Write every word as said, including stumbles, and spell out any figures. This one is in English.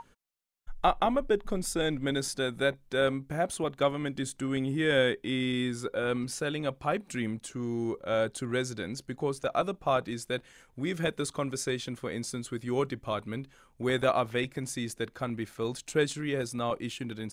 I'm a bit concerned, Minister, that um, perhaps what government is doing here is um, selling a pipe dream to uh, to residents, because the other part is that we've had this conversation, for instance, with your department, where there are vacancies that can be filled. Treasury has now issued an